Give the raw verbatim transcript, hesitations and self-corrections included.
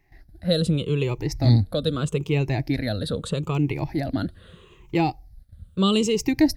Helsingin yliopiston mm. kotimaisten kielten ja kirjallisuuksien kandiohjelman. Ja mä olin siis tykästynyt